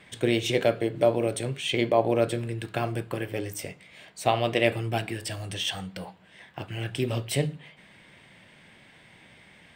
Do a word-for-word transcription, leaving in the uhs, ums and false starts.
করে এশিয়া কাপে বাবর আজম, সেই বাবর আজম কিন্তু কামব্যাক করে ফেলেছে। সো আমাদের এখন বাকি হচ্ছে আমাদের শান্ত। আপনারা কি ভাবছেন?